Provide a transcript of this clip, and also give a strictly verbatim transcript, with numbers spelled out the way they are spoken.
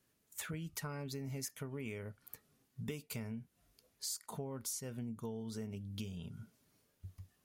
Three times in his career, Bican scored seven goals in a game.